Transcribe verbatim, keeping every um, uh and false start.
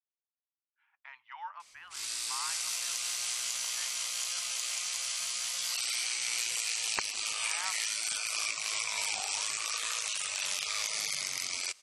And your ability, my ability.